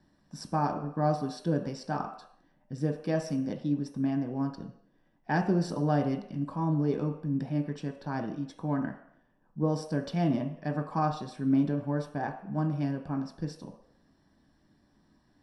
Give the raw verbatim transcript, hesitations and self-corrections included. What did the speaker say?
The spot where Groslow stood they stopped, as if guessing that he was the man they wanted. Athos alighted and calmly opened the handkerchief tied at each corner, whilst D'Artagnan, ever cautious, remained on horseback, one hand upon his pistol.